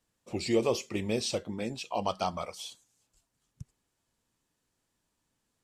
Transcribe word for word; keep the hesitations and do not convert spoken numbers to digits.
Fusió dels primers segments hometàmers.